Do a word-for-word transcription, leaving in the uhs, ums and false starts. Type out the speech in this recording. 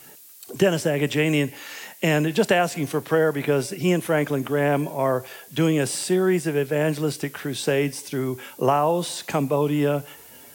Dennis Agajanian, and just asking for prayer because he and Franklin Graham are doing a series of evangelistic crusades through Laos, Cambodia,